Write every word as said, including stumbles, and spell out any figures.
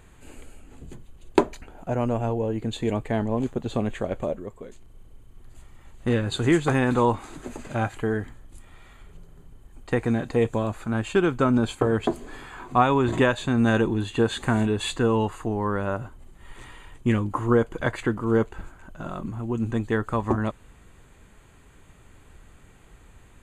I don't know how well you can see it on camera. Let me put this on a tripod real quick. Yeah, so here's the handle after taking that tape off, and I should have done this first. I was guessing that it was just kind of still for uh, you know, grip, extra grip. um, I wouldn't think they were covering up.